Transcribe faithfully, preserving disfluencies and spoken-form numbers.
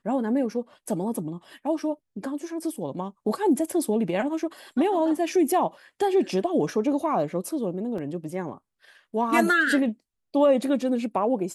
然后我男朋友说怎么了怎么了，然后我说你刚刚去上厕所了吗？我看你在厕所里边。然后他说没有啊，你在睡觉。但是直到我说这个话的时候，厕所里面那个人就不见了。哇，这个对这个真的是把我给